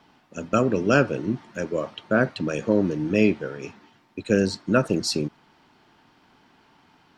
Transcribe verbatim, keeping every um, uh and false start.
About eleven, I walked back to my home in Maybury, because nothing seemed